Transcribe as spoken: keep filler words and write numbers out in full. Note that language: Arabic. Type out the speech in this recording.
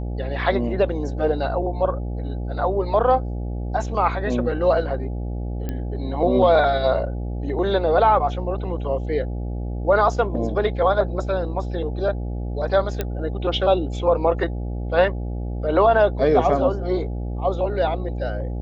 يعني حاجه مم. جديده بالنسبه لي. انا اول مره انا اول مره اسمع حاجه شبه مم. اللي هو قالها دي، ال- ان هو مم. بيقول لي انا بلعب عشان مراتي متوفيه. وانا اصلا بالنسبه مم. لي كولد مثلا مصري وكده، وقتها مثلا انا كنت بشتغل في سوبر ماركت، فاهم؟ فاللي هو انا كنت ايوه عاوز فاهم اقول له قصدك. ايه، عاوز اقول له يا عم انت